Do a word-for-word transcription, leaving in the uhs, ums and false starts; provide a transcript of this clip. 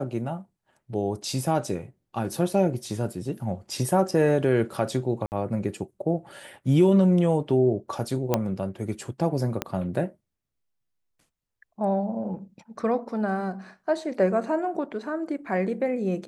설사약이나 뭐 지사제, 아, 설사약이 지사제지? 어, 지사제를 가지고 가는 게 좋고, 이온 음료도 가지고 가면 난 되게 좋다고 생각하는데? 어, 그렇구나. 사실 내가 사는 곳도 사람들이 발리밸리